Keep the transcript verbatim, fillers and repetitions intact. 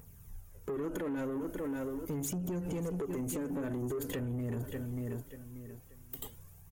Por otro lado, otro lado, el sitio tiene potencial para la industria minera.